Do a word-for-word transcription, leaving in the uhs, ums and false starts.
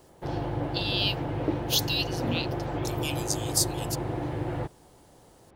И что это за проект? Турбина называется «Мать».